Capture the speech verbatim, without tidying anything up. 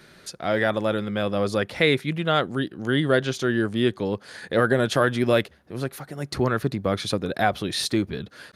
I got a letter in the mail that was like, hey, if you do not re- re-register your vehicle, we're going to charge you like, it was like fucking like two hundred fifty bucks or something. Absolutely stupid.